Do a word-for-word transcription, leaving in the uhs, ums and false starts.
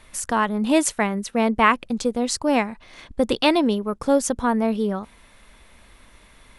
Scott and his friends ran back into their square, but the enemy were close upon their heel.